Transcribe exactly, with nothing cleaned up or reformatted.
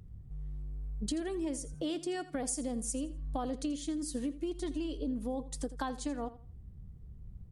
During his eight-year presidency, politicians repeatedly invoked the culture of